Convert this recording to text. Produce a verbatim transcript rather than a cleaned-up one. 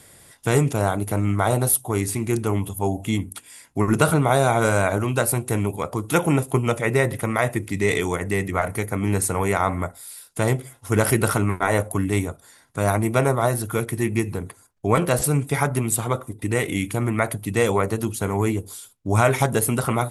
فاهم؟ فيعني كان معايا ناس كويسين جدا ومتفوقين. واللي دخل معايا ع- علوم ده عشان كان، قلت لك كنا في كنا في اعدادي، كان معايا في ابتدائي واعدادي، بعد كده كملنا ثانويه عامه. فاهم؟ وفي الاخر دخل معايا الكليه. فيعني بنى معايا ذكريات كتير جدا. هو انت اساسا في حد من صحابك في ابتدائي يكمل معاك ابتدائي واعدادي وثانويه؟ وهل حد اساسا دخل معاك